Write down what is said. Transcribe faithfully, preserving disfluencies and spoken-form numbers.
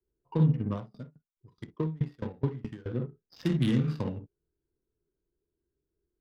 Contumace, pour ses convictions religieuses, ses biens sont